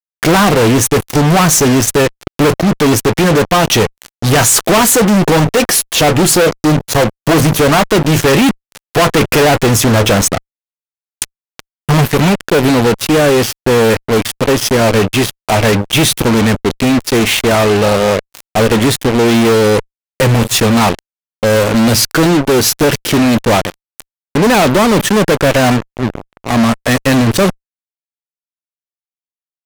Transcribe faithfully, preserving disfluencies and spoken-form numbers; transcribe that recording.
clară, este frumoasă, este plăcută, este plină de pace, ea scoasă din context și adusă în, sau poziționată diferit, poate crea tensiunea aceasta. Am afirmat că vinovăția este o expresie a, regist a registrului neputinței și al, al registrului uh, emoțional, uh, născând stări chinuitoare. E bine, a doua noțiune pe care am, am enunțat